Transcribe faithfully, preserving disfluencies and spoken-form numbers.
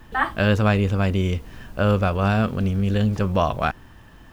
เออสบายดีสบายดีเออแบบว่าวันนี้มีเรื่องจะบอกว่า